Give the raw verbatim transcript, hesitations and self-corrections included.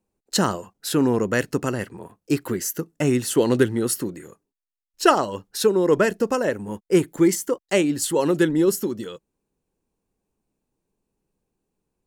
Ciao, sono Roberto Palermo e questo è il suono del mio studio. Ciao, sono Roberto Palermo e questo è il suono del mio studio.